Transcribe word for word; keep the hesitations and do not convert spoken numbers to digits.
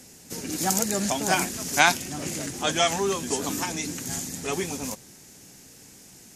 ยังรถยนต์สองข้างฮะเอายางรถยนต์สองข้างนี้เราวิ่งบนถนน